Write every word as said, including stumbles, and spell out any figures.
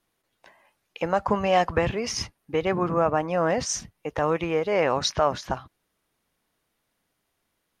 Emakumeak, berriz, bere burua baino ez, eta hori ere ozta-ozta.